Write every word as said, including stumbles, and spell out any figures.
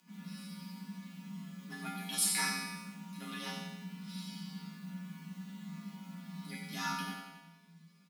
วันหยุดเทศกาลลงเลยยังหยุดยาว